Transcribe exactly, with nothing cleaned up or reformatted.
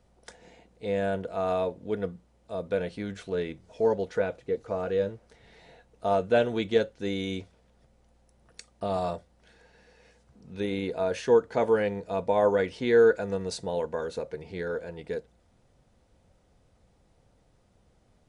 and uh, wouldn't have uh, been a hugely horrible trap to get caught in. Uh, then we get the uh, the uh, short covering uh, bar right here, and then the smaller bars up in here, and you get